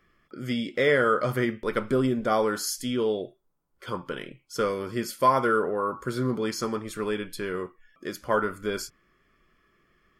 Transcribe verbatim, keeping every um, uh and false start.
the heir of a like a billion dollar steel company. So his father, or presumably someone he's related to, is part of this